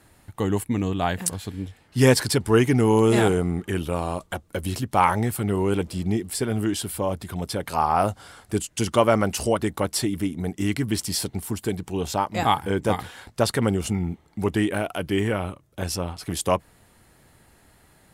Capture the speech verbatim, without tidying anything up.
går i luften med noget live ja. og sådan. Ja, jeg skal til at breake noget, ja. øhm, eller er, er virkelig bange for noget, eller de er selv er nervøse for, at de kommer til at græde. Det, det kan godt være, at man tror, det er godt tv, men ikke, hvis de sådan fuldstændig bryder sammen. Ja. Øh, der, der skal man jo sådan vurdere, at det her, altså, skal vi stoppe